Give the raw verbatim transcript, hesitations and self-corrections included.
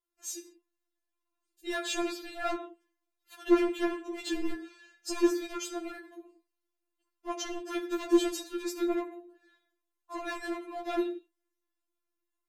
Jak się rozwija w którym kierunku idziemy, co jest widoczne na rynku. Początek dwa tysiące dwudziestego roku, kolejny rok model.